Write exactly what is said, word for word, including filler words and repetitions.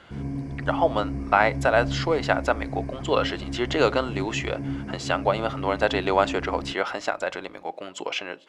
然后我们来再来说一下在美国工作的事情。其实这个跟留学很相关，因为很多人在这里留完学之后，其实很想在这里美国工作，甚至